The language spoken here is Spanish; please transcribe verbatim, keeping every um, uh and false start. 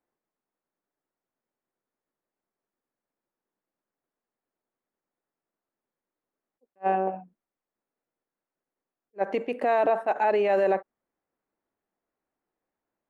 La la típica raza aria de la